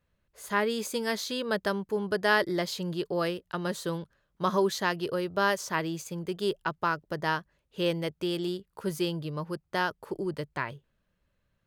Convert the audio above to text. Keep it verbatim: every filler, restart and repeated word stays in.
ꯁꯥꯔꯤꯁꯤꯡ ꯑꯁꯤ ꯃꯇꯝ ꯄꯨꯝꯕꯗ ꯂꯁꯤꯡꯒꯤ ꯑꯣꯏ ꯑꯃꯁꯨꯡ ꯃꯍꯧꯁꯥꯒꯤ ꯑꯣꯏꯕ ꯁꯥꯔꯤꯁꯤꯡꯗꯒꯤ ꯑꯄꯥꯛꯄꯗ ꯍꯦꯟꯅ ꯇꯦꯜꯂꯤ, ꯈꯨꯖꯦꯡꯒꯤ ꯃꯍꯨꯠꯇ ꯈꯨꯎꯗ ꯇꯥꯏ꯫